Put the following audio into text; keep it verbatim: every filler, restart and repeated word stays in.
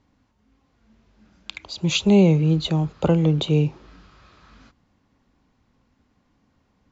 смешные видео про людей